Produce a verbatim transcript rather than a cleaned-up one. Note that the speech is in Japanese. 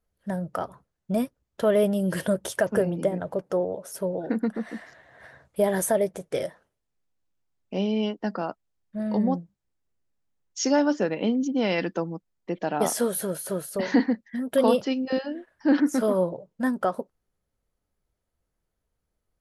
なんかね、トレーニングの企ト画レーニング。みたいなことをそう、やらされてて。ええ、なんか、う思っ、ん。違いますよね。エンジニアやると思ってたいや、ら、そうそうそうそう。本当に、コーチング。そう。なんかほ